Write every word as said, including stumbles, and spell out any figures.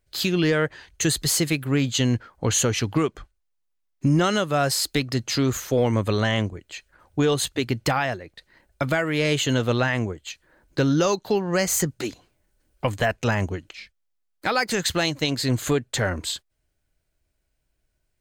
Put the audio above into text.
peculiar to a specific region or social group. None of us speak the true form of a language. We all speak a dialect, a variation of a language, the local recipe of that language. I like to explain things in food terms.